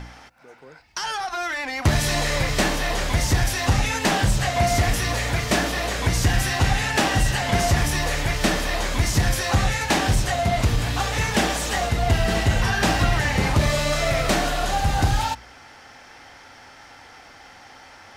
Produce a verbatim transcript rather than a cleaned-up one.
I love her anyway.